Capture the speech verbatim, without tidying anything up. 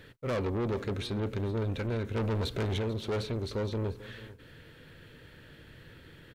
Rada vodo, kaip išsidirbti internetu, tikrai buvome sprengt žingsnius verslininkus, klausomės